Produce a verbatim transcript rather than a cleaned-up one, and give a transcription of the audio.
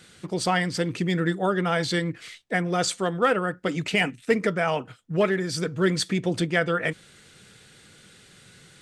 political science and community organizing and less from rhetoric, but you can't think about what it is that brings people together and